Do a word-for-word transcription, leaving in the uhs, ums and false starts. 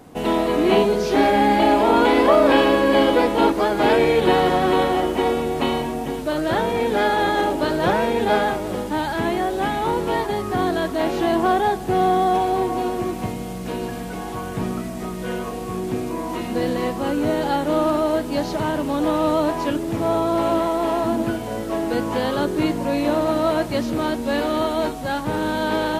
יש ארמונות של כפור, בצל הפטריות יש מטבעות זהב.